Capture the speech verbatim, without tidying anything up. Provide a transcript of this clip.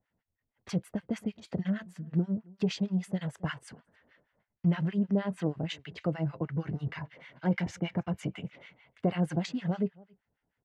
Představte si čtrnáct dnů těšení se na spásu. Navlídná slova špičkového odborníka, lékařské kapacity, která z vaší hlavy